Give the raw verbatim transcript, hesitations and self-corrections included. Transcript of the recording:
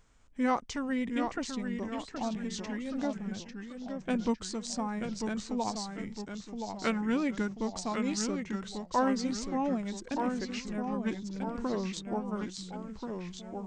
He ought to read he interesting to read books on history and government, and, and books of science and, and philosophy, and, philosophy, and really good books on these really subjects are as enthralling as any fiction ever written in prose or verse.